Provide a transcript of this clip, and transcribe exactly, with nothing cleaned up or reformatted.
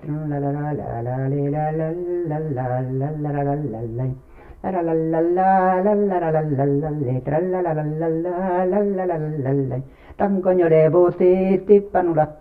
Tan coño le bote, te panurak.